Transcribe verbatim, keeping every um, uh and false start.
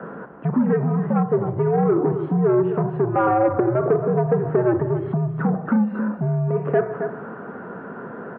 Du coup, je vais vous montrer dans cette vidéo euh, aussi, euh, je pense, ma, ma coiffeuse en fait, de faire des signes tout plus make-up.